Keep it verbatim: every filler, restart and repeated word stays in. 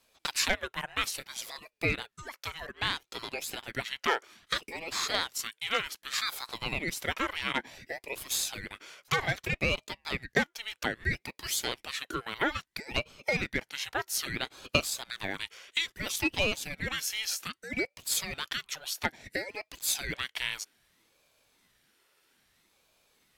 che ci hanno permesso di sviluppare ulteriormente le nostre capacità e conoscenze in aree specifiche della nostra carriera o professione. Dall'altra parte abbiamo attività molto più semplici come la lettura o la partecipazione a seminari. In questo caso non esiste un'opzione che è giusta o un'opzione che è